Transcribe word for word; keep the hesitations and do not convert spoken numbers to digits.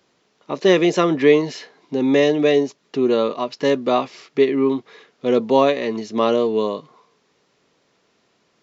after having some drinks the man went to the upstairs bath bedroom where the boy and his mother were